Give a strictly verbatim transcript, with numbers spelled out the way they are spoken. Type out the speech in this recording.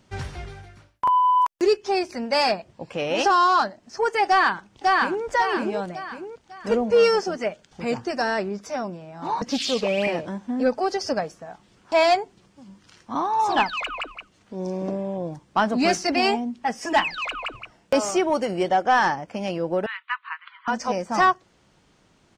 드립 케이스인데 오케이. 우선 소재가 굉장히 유연해. 티피유 소재. 벨트가 일체형이에요. 뒤쪽에 이걸 꽂을 수가 있어요. 펜, 아 수납. 오, 맞아. 유에스비, 아, 수납. 대시보드 위에다가 그냥 요거를 딱 받으신 상태에서 접착.